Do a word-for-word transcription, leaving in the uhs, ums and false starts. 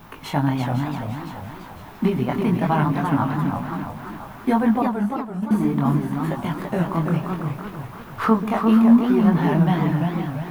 känna igen mig. Vi vet inte varandras namn. Jag vill bara i dem för ett ögonblick. Sjunka in i den här människan